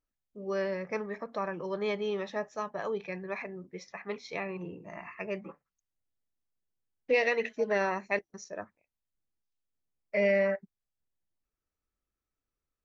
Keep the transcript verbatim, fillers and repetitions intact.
وكانوا بيحطوا على الأغنية دي مشاهد صعبة قوي، كان الواحد ما بيستحملش يعني الحاجات دي. في أغاني كتيرة حلوة الصراحة. آه